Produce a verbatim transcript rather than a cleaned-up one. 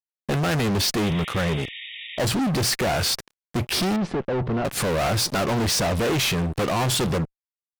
and my name is Steve McCraney. As we've discussed, the keys that open up for us not only salvation, but also the